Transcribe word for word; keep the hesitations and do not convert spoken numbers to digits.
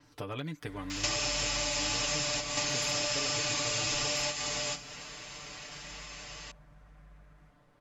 Dalla mente quando